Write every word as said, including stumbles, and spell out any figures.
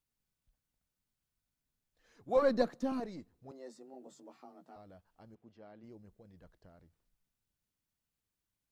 Wewe daktari, Mwenyezi Mungu Subhanahu wa Ta'ala amekujalia umekuwa ni daktari.